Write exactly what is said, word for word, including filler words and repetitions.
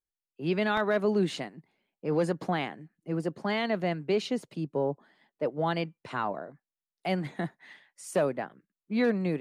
even our revolution, it was a plan. It was a plan of ambitious people that wanted power. And so dumb. You're new